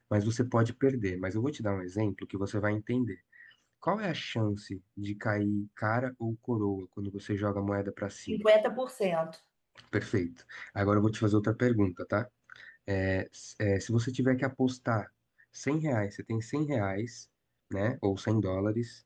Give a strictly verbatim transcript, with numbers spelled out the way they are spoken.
mas você pode perder. Mas eu vou te dar um exemplo que você vai entender. Qual é a chance de cair cara ou coroa quando você joga a moeda pra cima? Cinquenta por cento. Perfeito. Agora eu vou te fazer outra pergunta, tá? É, s- é, se você tiver que apostar cem reais, você tem cem reais, né? Ou cem dólares,